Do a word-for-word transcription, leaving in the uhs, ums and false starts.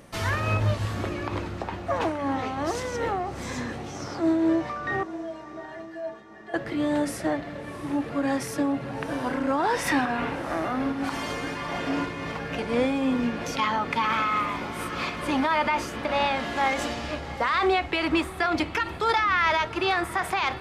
A criança com o coração rosa. Grande algaz, senhora das trevas, dá-me a permissão de capturar a criança certa.